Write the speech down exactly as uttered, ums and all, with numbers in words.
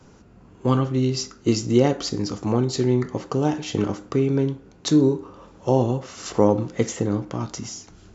One of these is the absence of monitoring of collection of payment to or from external parties.